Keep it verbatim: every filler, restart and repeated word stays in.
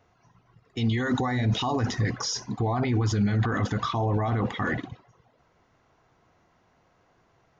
In Uruguayan politics, Guani was a member of the Colorado Party.